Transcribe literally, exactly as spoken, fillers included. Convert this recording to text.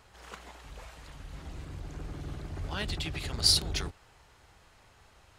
Why did you become a soldier?